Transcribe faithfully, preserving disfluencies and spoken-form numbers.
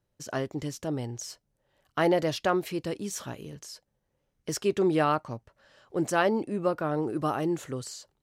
des Alten Testaments, einer der Stammväter Israels. Es geht um Jakob und seinen Übergang über einen Fluss.